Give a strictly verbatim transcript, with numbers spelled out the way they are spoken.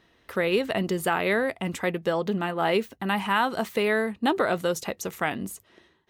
crave and desire and try to build in my life, and I have a fair number of those types of friends.